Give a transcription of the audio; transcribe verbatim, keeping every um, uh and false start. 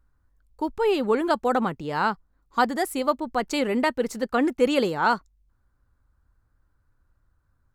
குப்பையை ஒழுங்கா போட மாட்டியா? அதுதான் சிவப்பு, பச்சை ரெண்டா பிரிச்சது கண்ணு தெரியலையா?